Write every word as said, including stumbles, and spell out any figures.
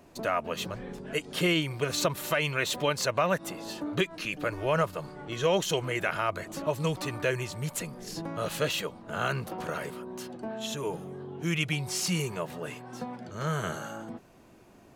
establishment. It came with some fine responsibilities, bookkeeping one of them. He's also made a habit of noting down his meetings, official and private. So, who'd he been seeing of late? Ah.